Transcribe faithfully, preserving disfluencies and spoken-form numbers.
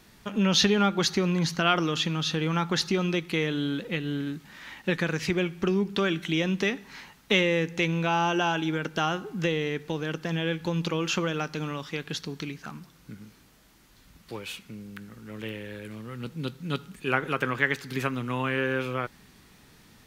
No sería una cuestión de instalarlo, sino sería una cuestión de que el, el, el que recibe el producto, el cliente, eh, tenga la libertad de poder tener el control sobre la tecnología que está utilizando. Pues no le, no, no, no, no, la, la tecnología que está utilizando no es